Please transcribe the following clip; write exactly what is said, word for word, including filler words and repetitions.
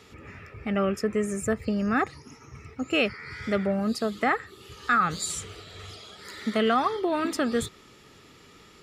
and also this is the femur. Okay, the bones of the arms. The long bones of the